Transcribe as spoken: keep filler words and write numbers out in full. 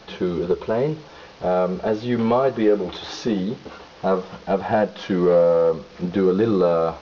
to the plane. Um, as you might be able to see, I've, I've had to uh, do a little uh,